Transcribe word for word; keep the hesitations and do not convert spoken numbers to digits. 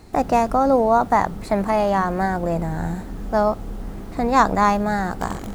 แต่แกก็รู้ว่าแบบฉันพยายามมากเลยนะแล้วฉันอยากได้มากอะ